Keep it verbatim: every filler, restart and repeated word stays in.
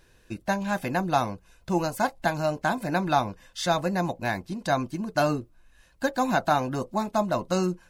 tăng hai phẩy năm lần, thu ngân sách tăng hơn tám phẩy năm lần so với năm một nghìn chín trăm chín mươi tư. Kết cấu hạ tầng được quan tâm đầu tư